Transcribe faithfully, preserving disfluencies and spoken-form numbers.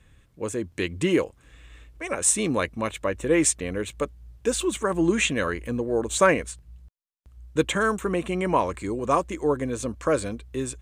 was a big deal. It may not seem like much by today's standards, but this was revolutionary in the world of science. The term for making a molecule without the organism present is